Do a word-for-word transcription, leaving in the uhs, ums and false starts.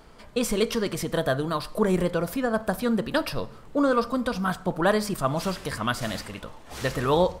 es el hecho de que se trata de una oscura y retorcida adaptación de Pinocho, uno de los cuentos más populares y famosos que jamás se han escrito. Desde luego,